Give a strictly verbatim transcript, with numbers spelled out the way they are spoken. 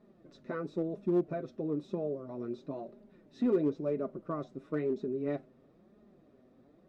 Its console, fuel pedestal, and solar all installed. Ceiling is laid up across the frames in the aft